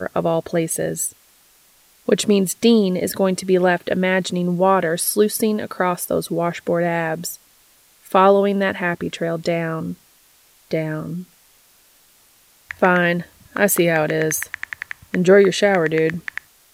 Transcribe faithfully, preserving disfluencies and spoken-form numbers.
of all places. Which means Dean is going to be left imagining water sluicing across those washboard abs, following that happy trail down, down. Fine, I see how it is. Enjoy your shower, dude.